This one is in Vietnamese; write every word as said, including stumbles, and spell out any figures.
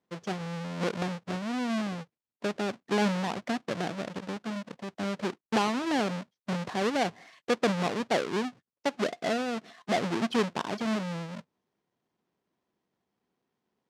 chồng bội bạc đúng không? Cô ta làm mọi cách để bảo vệ được đứa con của cô ta. Thì đó là mình thấy là cái tình mẫu tử tác giả đạo diễn truyền tải cho mình